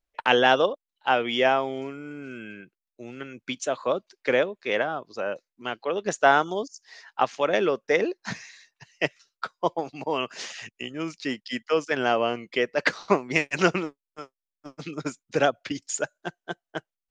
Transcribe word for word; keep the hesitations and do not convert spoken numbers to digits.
al lado había un, un Pizza Hut, creo que era, o sea, me acuerdo que estábamos afuera del hotel como niños chiquitos en la banqueta comiendo nuestra pizza.